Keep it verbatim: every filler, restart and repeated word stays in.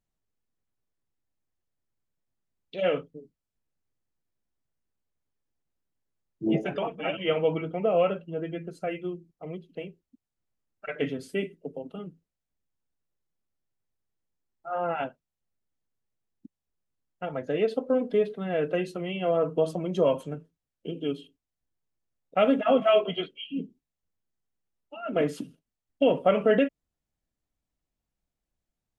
É, isso é tão velho e é um bagulho tão da hora que já devia ter saído há muito tempo. Será que é G C que ficou faltando? Ah, ah, mas aí é só por um texto, né? Até isso também ela gosta muito de off, né? Meu Deus. Tá legal já o videozinho. Ah, mas, pô, para não perder